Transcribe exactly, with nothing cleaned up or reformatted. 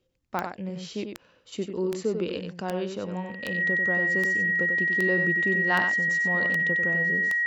Partnership should also be encouraged among enterprises, in particular between large and small enterprises.